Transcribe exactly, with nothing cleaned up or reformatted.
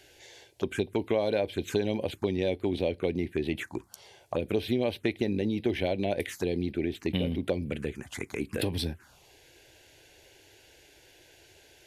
To předpokládá přece jenom aspoň nějakou základní fyzičku. Ale prosím vás pěkně, není to žádná extrémní turistika, hmm. tu tam v Brdech nečekejte. Dobře.